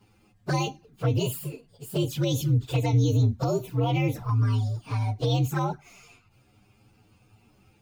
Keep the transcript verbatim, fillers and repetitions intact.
But for this situation, because I'm using both rudders on my uh, bandsaw,